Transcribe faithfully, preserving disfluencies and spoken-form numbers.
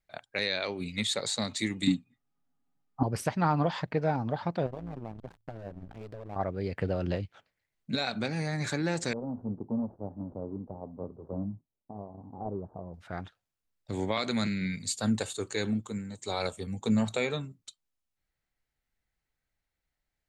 رايقة قوي، نفسي اصلا اطير بيه. اه بس احنا هنروحها كده، هنروحها طيران ولا هنروح من اي دولة عربية كده ولا ايه؟ لا بلا يعني، خليها طيران عشان تكون اسرع، احنا مش عايزين تعب برضه، فاهم. اه اريح اه فعلا. طب وبعد ما نستمتع في تركيا ممكن نطلع على فين؟ ممكن نروح تايلاند.